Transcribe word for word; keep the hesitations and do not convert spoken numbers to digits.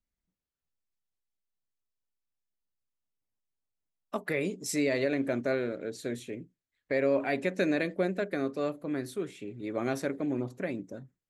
Ok, sí, a ella le encanta el, el sushi, pero hay que tener en cuenta que no todos comen sushi y van a ser como unos treinta.